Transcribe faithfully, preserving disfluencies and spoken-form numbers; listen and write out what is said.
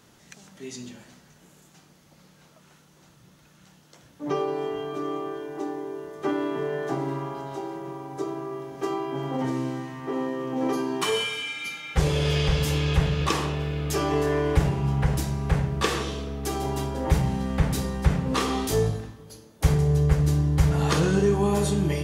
Please enjoy.